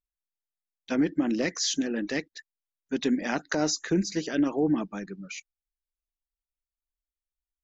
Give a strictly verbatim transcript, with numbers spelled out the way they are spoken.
Damit man Lecks schnell entdeckt, wird dem Erdgas künstlich ein Aroma beigemischt.